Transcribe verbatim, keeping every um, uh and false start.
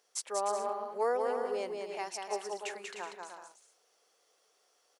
Strong, whirling wind passed over the treetops.